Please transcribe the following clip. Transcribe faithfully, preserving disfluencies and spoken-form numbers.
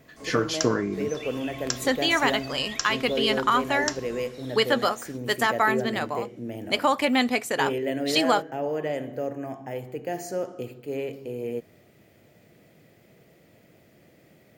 short story. So theoretically, I could be an author with a book that's at Barnes and Noble. Nicole Kidman picks it up. She loves it.